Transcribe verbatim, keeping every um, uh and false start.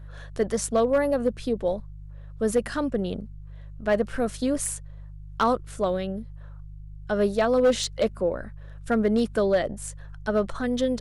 that this lowering of the pupil was accompanied by the profuse outflowing of a yellowish ichor from beneath the lids of a pungent